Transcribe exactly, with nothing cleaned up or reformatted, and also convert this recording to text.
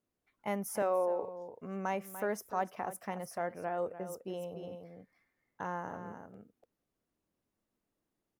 And so my first podcast kind of started out as being um,